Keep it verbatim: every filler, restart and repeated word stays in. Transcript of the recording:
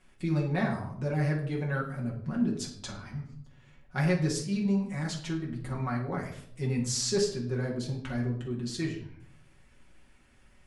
Feeling now that I have given her an abundance of time, I had this evening asked her to become my wife and insisted that I was entitled to a decision.